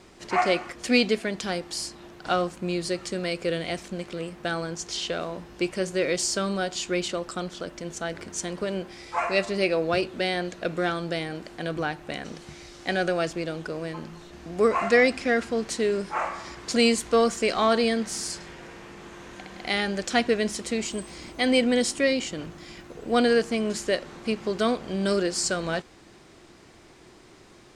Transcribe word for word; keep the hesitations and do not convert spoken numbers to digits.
To take three different types of music to make it an ethnically balanced show, because there is so much racial conflict inside San Quentin. We have to take a white band, a brown band, and a black band, and otherwise we don't go in. We're very careful to please both the audience and the type of institution and the administration. One of the things that people don't notice so much